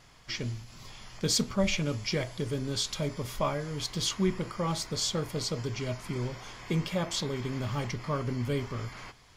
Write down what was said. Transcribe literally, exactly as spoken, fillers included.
The suppression objective in this type of fire is to sweep across the surface of the jet fuel, encapsulating the hydrocarbon vapor.